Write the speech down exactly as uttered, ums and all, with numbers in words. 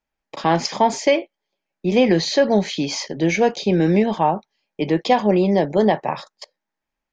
Prince français, il est le second fils de Joachim Murat et de Caroline Bonaparte.